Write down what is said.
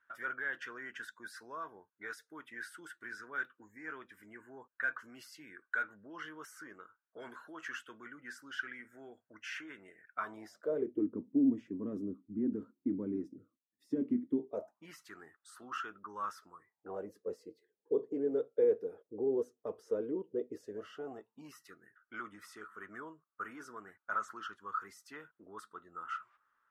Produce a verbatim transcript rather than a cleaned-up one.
Отвергая человеческую славу, Господь Иисус призывает уверовать в Него как в Мессию, как в Божьего Сына. Он хочет, чтобы люди слышали Его учение, а не искали только помощи в разных бедах и болезнях. «Всякий, кто от истины слушает глас мой», — говорит Спаситель. Вот именно это, голос абсолютной и совершенной истины, люди всех времен призваны расслышать во Христе Господе нашем.